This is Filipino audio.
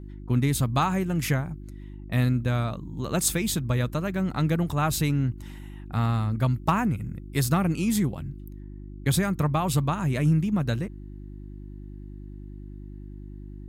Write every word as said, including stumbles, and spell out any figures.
kundi sa bahay lang siya. And uh, let's face it, bayaw, talagang ang ganong klaseng uh, gampanin is not an easy one. Kasi ang trabaho sa bahay ay hindi madali.